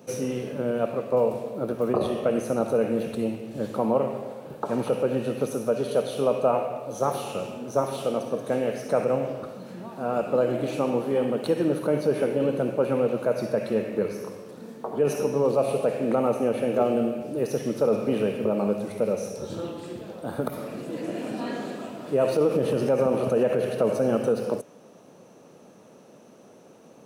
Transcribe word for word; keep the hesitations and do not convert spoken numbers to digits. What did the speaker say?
I a propos wypowiedzi pani senator Agnieszki Komor, ja muszę powiedzieć, że przez te dwadzieścia trzy lata zawsze, zawsze na spotkaniach z kadrą pedagogiczną mówiłem, no kiedy my w końcu osiągniemy ten poziom edukacji taki jak w Bielsku. Bielsko było zawsze takim dla nas nieosiągalnym, jesteśmy coraz bliżej chyba nawet już teraz. I absolutnie się zgadzam, że ta jakość kształcenia to jest podstawa.